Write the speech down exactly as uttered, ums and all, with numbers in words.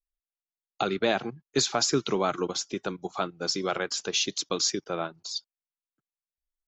A l'hivern és fàcil trobar-lo vestit amb bufandes i barrets teixits pels ciutadans.